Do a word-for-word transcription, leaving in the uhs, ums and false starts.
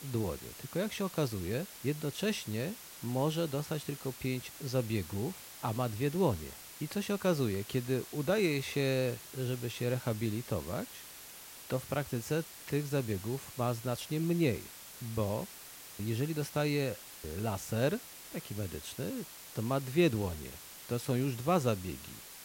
dłonią. Tylko jak się okazuje, jednocześnie może dostać tylko pięć zabiegów, a ma dwie dłonie. I co się okazuje? Kiedy udaje się, żeby się rehabilitować, to w praktyce tych zabiegów ma znacznie mniej, bo jeżeli dostaje laser, taki medyczny, to ma dwie dłonie. To są już dwa zabiegi.